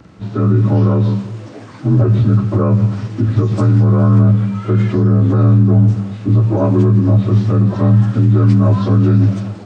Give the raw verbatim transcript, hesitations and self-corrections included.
oraz obecnych praw i przesłań moralnych, te, które będą zakładły nasze serca, będziemy na co dzień